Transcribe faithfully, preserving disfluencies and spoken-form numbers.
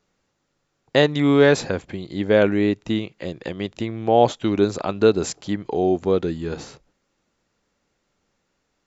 N U S have been evaluating and admitting more students under the scheme over the years